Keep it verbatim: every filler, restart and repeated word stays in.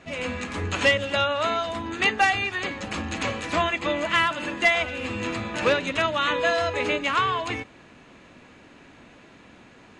They love me, baby, twenty-four hours a day. Well, you know I love you and you always